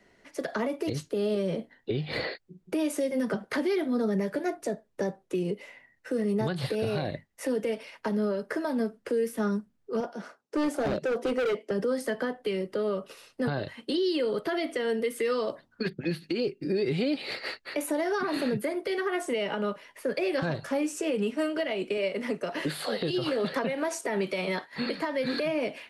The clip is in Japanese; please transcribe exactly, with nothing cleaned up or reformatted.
ちょっと荒れてきえて、えで、それでなんか食べるものがなくなっちゃったっていう風になっマジっすか？はて、い。そうで、あの、熊野プーさんは、プーさはい。んとピグレットはどうしたかっていうと、なんか、はい。いいよ、食べちゃうんですよ。う、う、え、う、ええ、それは、その前提の話で、あの、その映画はい。開始にふんぐらいで、なんか、その、嘘でしょ？いいよ、食べました、みたいな。で、食べて、